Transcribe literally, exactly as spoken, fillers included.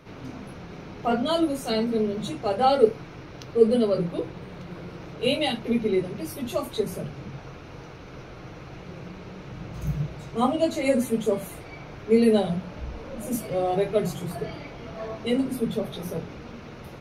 పద్నాలుగు సాయంత్రం నుంచి పదహారు పొద్దున వరకు ఏమి యాక్టివిటీ లేదంటే స్విచ్ ఆఫ్ చేశారు. మామూలుగా చేయరు స్విచ్ ఆఫ్. వీళ్ళ రికార్డ్స్ చూస్తే ఎందుకు స్విచ్ ఆఫ్ చేశారు?